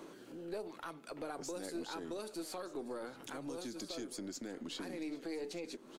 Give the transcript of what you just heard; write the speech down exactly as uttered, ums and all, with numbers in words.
I, but I busted, I busted the circle, bro. How much is the chips in the snack machine? I didn't even pay attention.